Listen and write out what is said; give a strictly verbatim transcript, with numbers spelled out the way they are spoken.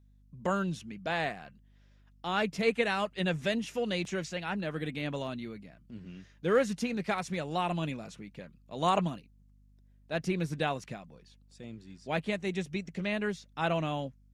burns me bad, I take it out in a vengeful nature of saying, I'm never going to gamble on you again. Mm-hmm. There is a team that cost me a lot of money last weekend. A lot of money. That team is the Dallas Cowboys. Same easy. Why can't they just beat the Commanders? I don't know.